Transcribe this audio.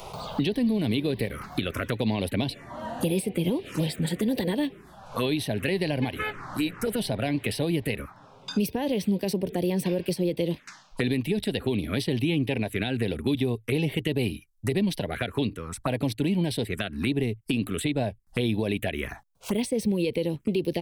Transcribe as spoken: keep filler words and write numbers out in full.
Yo tengo un amigo hetero y lo trato como a los demás. ¿Eres hetero? Pues no se te nota nada. Hoy saldré del armario y todos sabrán que soy hetero. Mis padres nunca soportarían saber que soy hetero. El veintiocho de junio es el Día Internacional del Orgullo L G T B I. Debemos trabajar juntos para construir una sociedad libre, inclusiva e igualitaria. Frases muy hetero, diputado.